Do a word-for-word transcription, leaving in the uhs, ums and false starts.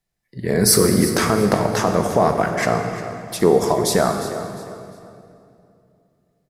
颜色一摊到他的画板上，就好像